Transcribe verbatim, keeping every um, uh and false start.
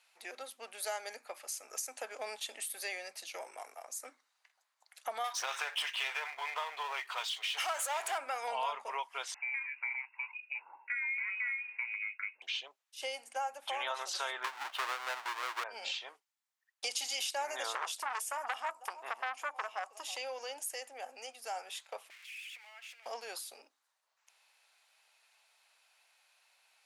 diyoruz. Bu düzelmeli kafasındasın. Tabii onun için üst düzey yönetici olman lazım. Ama zaten Türkiye'den bundan dolayı kaçmışım. Ha, zaten ben ondan ağır bürokrasi. Şeylerde falan dünyanın sayılı ülkelerinden birine gelmişim. Hı. Geçici işlerde de çalıştım. Mesela rahattım. Kafam çok rahattı. Şey olayını sevdim yani. Ne güzelmiş. Kafa maaşını alıyorsun.